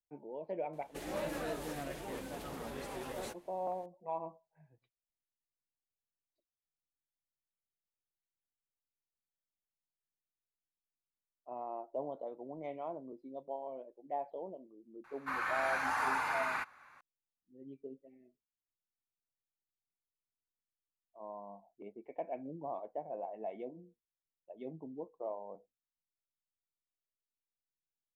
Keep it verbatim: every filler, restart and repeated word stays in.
của thái độ ăn vặt nó có ngon không? À, đúng rồi, tại cũng có nghe nói là người Singapore là cũng đa số là người người Trung, người ta di cư sang, người di cư sang. Ờ, vậy thì cái cách ăn uống của họ chắc là lại lại giống lại giống Trung Quốc rồi.